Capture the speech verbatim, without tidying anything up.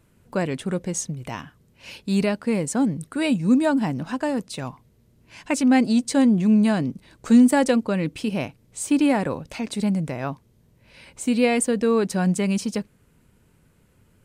과를 졸업했습니다. 이라크에선 꽤 유명한 화가였죠. 하지만 이천육 년 군사정권을 피해 시리아로 탈출했는데요. 시리아에서도 전쟁이 시작